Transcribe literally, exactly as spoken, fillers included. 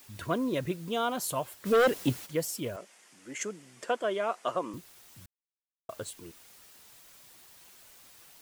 ध्वन्यभिज्ञानसाफ्ट्वेर् इत्यस्य विशुद्धतया अहं अस्मि।